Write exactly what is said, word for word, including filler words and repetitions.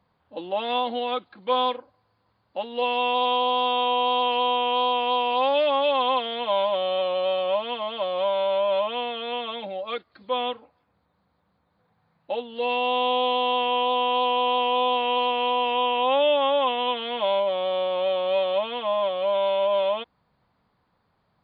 الله أكبر الله أكبر الله